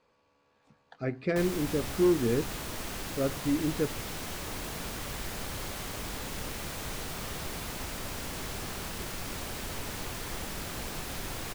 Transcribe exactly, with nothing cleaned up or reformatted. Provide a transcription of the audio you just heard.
I can interpret it, but the interpret